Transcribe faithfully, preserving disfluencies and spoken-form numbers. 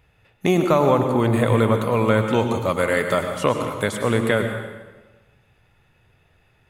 Niin kauan kuin he olivat olleet luokkakavereita, Sokrates oli käy...